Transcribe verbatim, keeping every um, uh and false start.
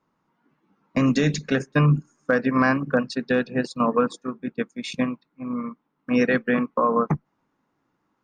Indeed, Clifton Fadiman considered his novels to be deficient in mere brain power.